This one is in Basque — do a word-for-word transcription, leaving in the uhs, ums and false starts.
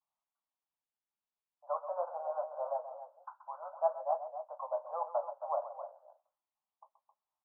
Gauza normala da zelai, buruz galderak egiteko baino baditu artean.